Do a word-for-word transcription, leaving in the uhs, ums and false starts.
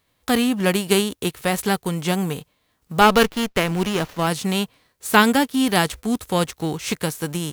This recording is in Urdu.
قریب لڑی گئی ایک فیصلہ کن جنگ میں بابر کی تیموری افواج نے سانگا کی راجپوت فوج کو شکست دی۔